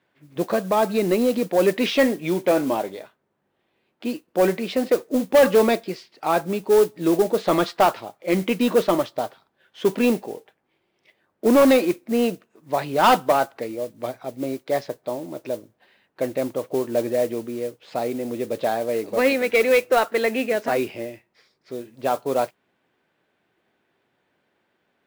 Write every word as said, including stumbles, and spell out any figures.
दुखद बात ये नहीं है कि पॉलिटिशियन यू टर्न मार गया, कि पॉलिटिशियन से ऊपर जो मैं किस आदमी को, लोगों को समझता था, एंटिटी को समझता था, सुप्रीम कोर्ट, उन्होंने इतनी वाहियात बात कही। और अब मैं कह सकता हूं, मतलब कंटेम्प्ट ऑफ कोर्ट लग जाए जो भी है, साई ने मुझे बचाया हुआ एक बार, वही मैं कह रही हूं, एक तो आप पे लग ही गया था, साई है तो जाको